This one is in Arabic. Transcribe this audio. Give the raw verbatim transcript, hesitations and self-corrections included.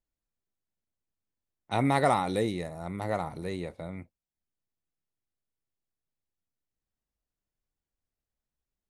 اهم حاجه العقليه، اهم حاجه العقليه، فاهم.